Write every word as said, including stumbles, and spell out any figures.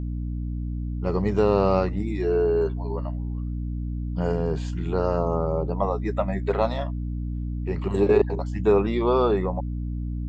La comida allí es muy buena, muy buena. Es la llamada dieta mediterránea, que incluye aceite de oliva y como